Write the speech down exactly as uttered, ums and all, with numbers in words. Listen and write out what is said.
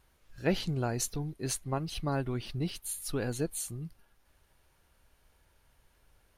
Rechenleistung ist manchmal durch nichts zu ersetzen.